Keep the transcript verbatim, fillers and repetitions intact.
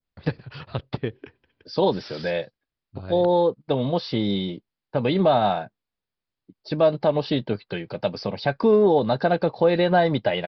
みたいな、あって。そうですよね。こはい。こ、でももし、多分今、一番楽しい時というか、多分そのひゃくをなかなか超えれないみたい